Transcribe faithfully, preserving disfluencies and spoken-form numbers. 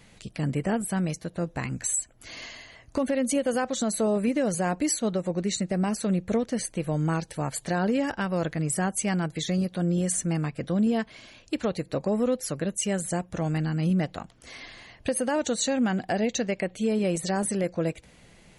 кандидат за местото Бенкс. Конференцијата започна со видеозапис од овогодишните масовни протести во март во Австралија, а во организација на движењето Ние сме Македонија и против договорот со Грција за промена на името. Председавачот Шерман рече дека тие ја изразиле колективно